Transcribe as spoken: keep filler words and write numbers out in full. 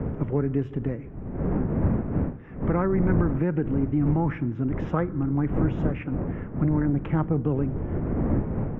of what it is today. But I remember vividly the emotions and excitement in my first session when we were in the Capitol building